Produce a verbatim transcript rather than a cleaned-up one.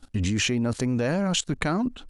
Did you see nothing there?" asked the Count.